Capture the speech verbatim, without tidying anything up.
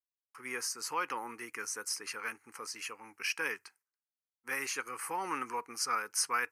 Wie ist es heute um die gesetzliche Rentenversicherung bestellt? Welche Reformen wurden seit